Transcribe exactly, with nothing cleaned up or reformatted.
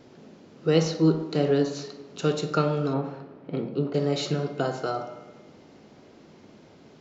Westwood Terrace, Choa Chu Kang North, and International Plaza.